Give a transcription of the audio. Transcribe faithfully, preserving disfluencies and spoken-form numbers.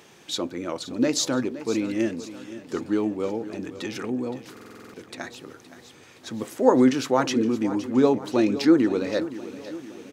something else. When they started putting in the real will and the digital will, spectacular. So before, we were just watching the movie with Will playing Junior, where they had